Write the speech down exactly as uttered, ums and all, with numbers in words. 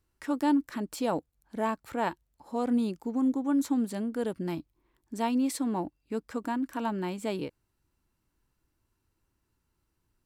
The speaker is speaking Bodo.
खोगान खान्थियाव, रागफ्रा हरनि गुबुन गुबुन समजों गोरोबनाय, जायनि समाव यक्षगान खालामनाय जायो।